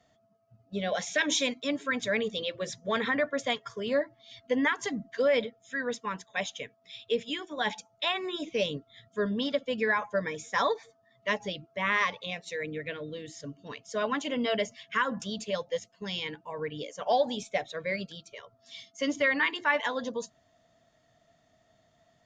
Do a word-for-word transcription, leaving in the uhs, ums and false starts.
you know, assumption, inference, or anything, it was one hundred percent clear, then that's a good free response question. If you've left anything for me to figure out for myself, that's a bad answer and you're going to lose some points. So I want you to notice how detailed this plan already is. All these steps are very detailed. Since there are ninety-five eligible